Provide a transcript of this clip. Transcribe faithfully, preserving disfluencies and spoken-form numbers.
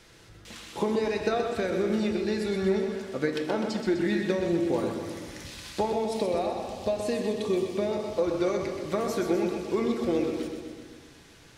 Première étape, faire revenir les oignons avec un petit peu d'huile dans une poêle. Pendant ce temps-là, passez votre pain hot dog vingt secondes au micro-ondes.